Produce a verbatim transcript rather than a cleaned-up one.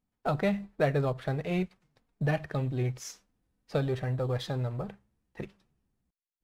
Okay, that is option A. That completes solution to question number three.